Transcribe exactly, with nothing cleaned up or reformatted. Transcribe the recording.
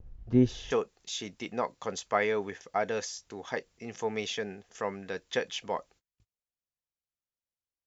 This showed she did not conspire with others to hide information from the church board.